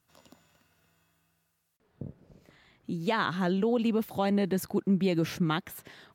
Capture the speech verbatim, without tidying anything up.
Ja, hallo liebe Freunde des guten Biergeschmacks